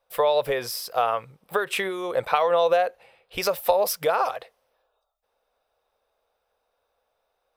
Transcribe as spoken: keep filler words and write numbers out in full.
for all of his um, virtue and power and all that, he's a false god.